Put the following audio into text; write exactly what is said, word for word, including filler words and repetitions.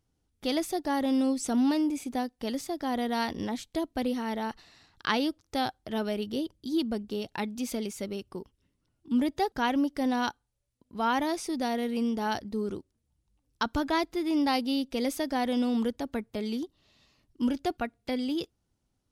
ಕೆಲಸಗಾರನು ಸಂಬಂಧಿಸಿದ ಕೆಲಸಗಾರರ ನಷ್ಟ ಪರಿಹಾರ ಆಯುಕ್ತರವರಿಗೆ ಈ ಬಗ್ಗೆ ಅರ್ಜಿ ಸಲ್ಲಿಸಬೇಕು. ಮೃತ ಕಾರ್ಮಿಕನ ವಾರಸುದಾರರಿಂದ ದೂರು. ಅಪಘಾತದಿಂದಾಗಿ ಕೆಲಸಗಾರನು ಮೃತಪಟ್ಟಲ್ಲಿ ಮೃತಪಟ್ಟಲ್ಲಿ